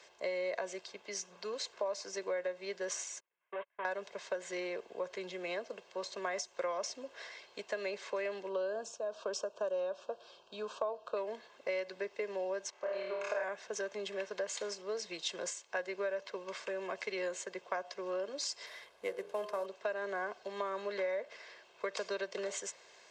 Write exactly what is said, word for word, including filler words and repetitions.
é, as equipes dos postos e guarda-vidas colocaram para fazer o atendimento do posto mais próximo, e também foi a ambulância, a força-tarefa e o Falcão é, do B P MOA disponível para fazer o atendimento dessas duas vítimas. A de Guaratuba foi uma criança de quatro anos e a de Pontal do Paraná, uma mulher portadora de necessidade